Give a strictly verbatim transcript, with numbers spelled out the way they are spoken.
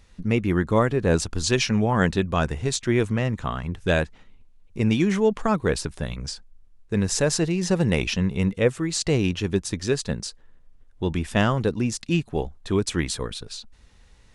may be regarded as a position warranted by the history of mankind that, in the usual progress of things, the necessities of a nation in every stage of its existence will be found at least equal to its resources.